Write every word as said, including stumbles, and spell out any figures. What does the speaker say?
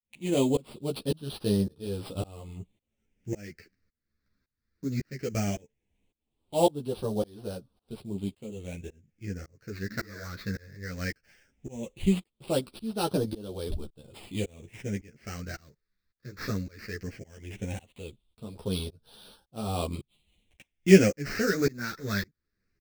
you know, what's what's interesting is, um, like, when you think about all the different ways that this movie could have ended, you know, because you're kind of watching it and you're like, well, he's it's like he's not going to get away with this, you know, he's going to get found out in some way, shape, or form. He's going to have to come clean. Um, you know, it's certainly not like